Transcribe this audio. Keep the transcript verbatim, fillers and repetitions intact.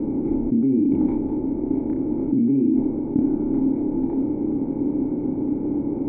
B. B.